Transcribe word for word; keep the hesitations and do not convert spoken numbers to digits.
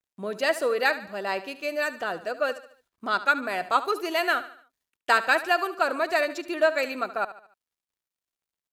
म्हज्या सोयऱ्याक भलायकी केंद्रांत घालतकच म्हाका मेळपाकूच दिलें ना, ताकाच लागून कर्मचाऱ्यांची तिडक आयली म्हाका.